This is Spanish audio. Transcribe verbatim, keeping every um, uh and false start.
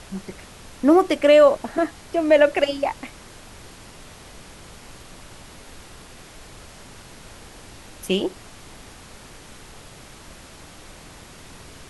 No te, cre- no te creo. Yo me lo creía. ¿Sí?